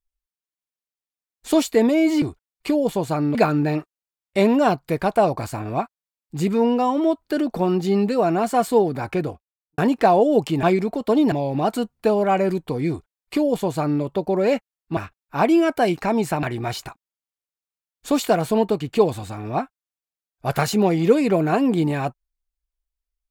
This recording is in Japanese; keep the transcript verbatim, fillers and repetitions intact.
そして明治期教祖さんの元年、縁があって片岡さんは自分が思ってる根人ではなさそうだけど何か大きな入ることになるを祀っておられるという教祖さんのところへ、まあありがたい神様ありました。そしたらその時教祖さんは、私もいろいろ難儀にあって